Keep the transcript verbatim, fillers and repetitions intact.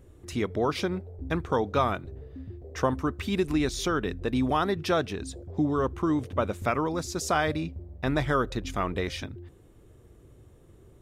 anti-abortion and pro-gun. Trump repeatedly asserted that he wanted judges who were approved by the Federalist Society and the Heritage Foundation.